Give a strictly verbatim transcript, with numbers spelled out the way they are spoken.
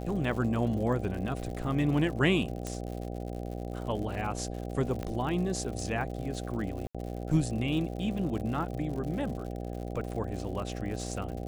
he'll never know more than enough to come in when it rains. Alas, for the blindness of Zacchaeus Greeley, whose name even would not be remembered but for his illustrious son.